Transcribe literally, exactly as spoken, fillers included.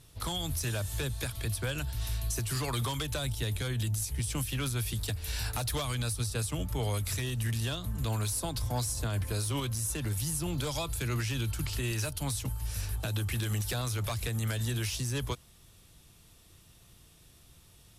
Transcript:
Kant et la paix perpétuelle. C'est toujours le Gambetta qui accueille les discussions philosophiques. À Thouars, une association pour créer du lien dans le centre ancien. Et puis à Zoo Odyssée, le Vison d'Europe fait l'objet de toutes les attentions. Depuis deux mille quinze, le parc animalier de Chizé